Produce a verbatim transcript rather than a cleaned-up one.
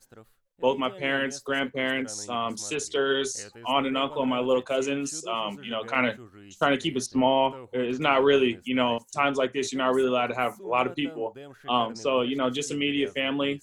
both my parents, grandparents, um, sisters, aunt and uncle, and my little cousins, um, you know, kind of trying to keep it small. It's not really, you know, times like this, you're not really allowed to have a lot of people. Um, so, you know, just immediate family.